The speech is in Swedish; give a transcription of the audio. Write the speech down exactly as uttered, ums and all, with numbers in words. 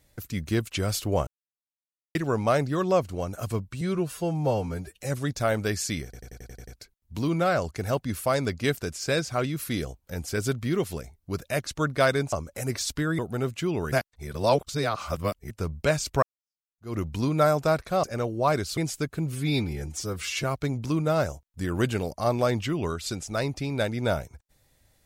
if you give just one. It'll remind your loved one of a beautiful moment every time they see it. Blue Nile can help you find the gift that says how you feel and says it beautifully with expert guidance and experience of jewelry. It'll also have the best price. Go to Blue Nile dot com and a wide assortment, the convenience of shopping Blue Nile, the original online jeweler since nineteen ninety-nine.